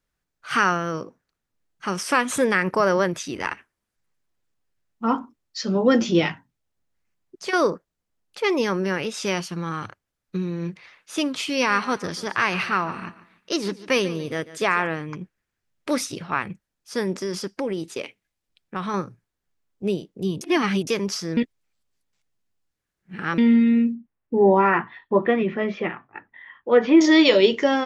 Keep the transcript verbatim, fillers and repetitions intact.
好好算是难过的问题啦。啊，什么问题呀？就就你有没有一些什么嗯兴趣啊，或者是爱好啊，一直被你的家人不喜欢，甚至是不理解，然后你你又还很坚持啊？嗯，我啊，我跟你分享吧，我其实有一个